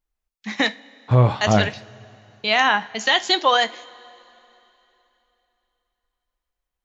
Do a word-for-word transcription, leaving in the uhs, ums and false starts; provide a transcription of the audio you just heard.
Oh, That's what hi. it, yeah, it's that simple.